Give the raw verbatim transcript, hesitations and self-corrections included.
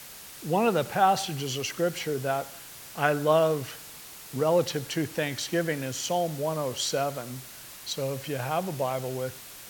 One of the passages of Scripture that I love relative to Thanksgiving is Psalm one oh seven. So if you have a Bible with